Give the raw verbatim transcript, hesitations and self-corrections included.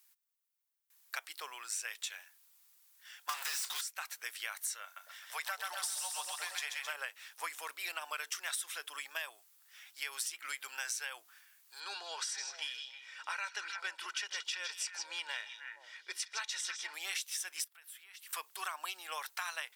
Capitolul zece. M-am dezgustat de viață. Voi da drum slobodul plângerii mele. Voi vorbi în amărăciunea sufletului meu. Eu zic lui Dumnezeu, nu mă osândi. Arată-mi pentru ce te cerți cu mine. Îți place să chinuiești, să disprețuiești făptura mâinilor tale?